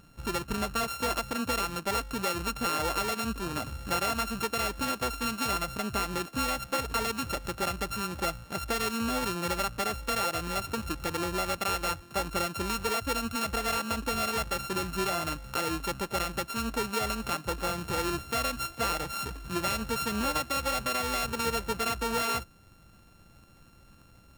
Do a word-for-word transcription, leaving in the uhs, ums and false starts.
Del primo posto affronteranno i paletti del Vicao alle ventuno. La Roma si giocherà il primo posto in girone affrontando il Tiraspol alle diciotto e quarantacinque. La storia di Mourinho dovrà però sperare nella sconfitta dello Slavia Praga. Conference League, la Fiorentina proverà a mantenere la testa del girone. Alle diciotto e quarantacinque il viola in campo contro il Ferencváros. Juventus, nuova prova per Allegri, recuperato West.